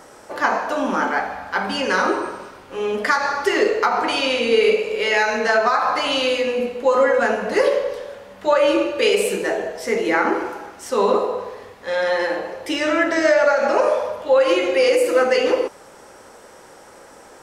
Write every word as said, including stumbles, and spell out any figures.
கத்தும் மர அப்படின்னா கத்து அப்படி அந்த வார்த்தையின் பொருள் வந்து பொய் பேசுதல் சரியா சோ திருடுறதும் பொய் பேசுறதையும்